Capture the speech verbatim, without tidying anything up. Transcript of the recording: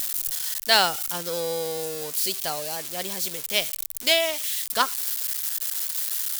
だからあのー、ツイッターを や, やり始めて、でが